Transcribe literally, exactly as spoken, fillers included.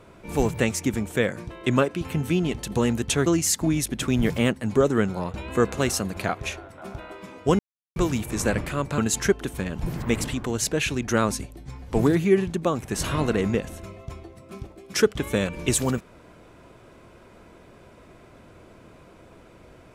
full of Thanksgiving fare. It might be convenient to blame the turkey squeeze between your aunt and brother-in-law for a place on the couch. One belief is that a compound as tryptophan makes people especially drowsy, but we're here to debunk this holiday myth. Tryptophan is one of